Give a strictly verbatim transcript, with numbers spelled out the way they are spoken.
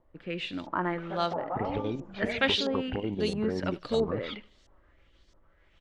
educational, and I love it, especially the use of COVID.